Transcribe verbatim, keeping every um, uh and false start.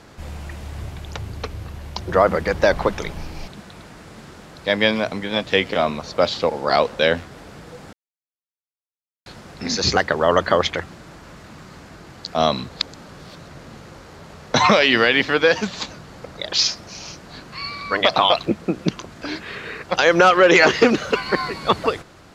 Driver, get there quickly. Okay, I'm gonna I'm gonna take um a special route there. Is this like a roller coaster? Um. Are you ready for this? Yes. Bring it on. I am not ready. I am not ready. Oh my